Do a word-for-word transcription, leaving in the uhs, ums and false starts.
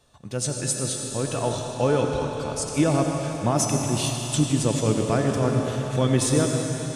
Und deshalb ist das heute auch euer Podcast. Ihr habt maßgeblich zu dieser Folge beigetragen. Ich freue mich sehr.